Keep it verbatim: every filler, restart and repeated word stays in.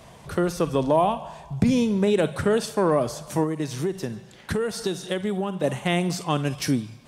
Curse of the law, being made a curse for us, for it is written, cursed is everyone that hangs on a tree.